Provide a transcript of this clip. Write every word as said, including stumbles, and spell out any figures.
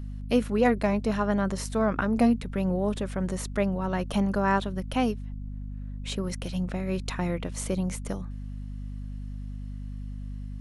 If we are going to have another storm, I'm going to bring water from the spring while I can go out of the cave." She was getting very tired of sitting still.